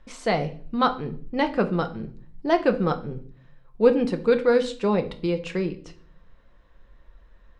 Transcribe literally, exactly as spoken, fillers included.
Say, mutton, neck of mutton, leg of mutton. Wouldn't a good roast joint be a treat?